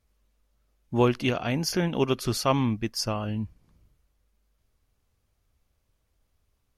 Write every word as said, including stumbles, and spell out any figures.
Wollt ihr einzeln oder zusammen bezahlen?